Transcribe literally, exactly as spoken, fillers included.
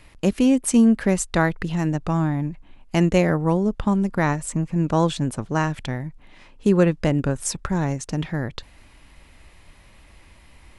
If he had seen Chris dart behind the barn, and there roll upon the grass in convulsions of laughter, he would have been both surprised and hurt.